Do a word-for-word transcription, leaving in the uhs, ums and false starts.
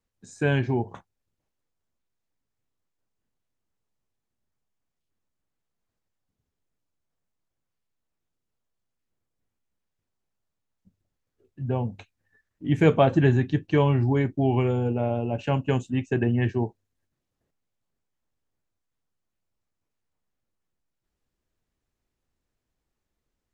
C'est un jour. Donc, il fait partie des équipes qui ont joué pour euh, la, la Champions League ces derniers jours.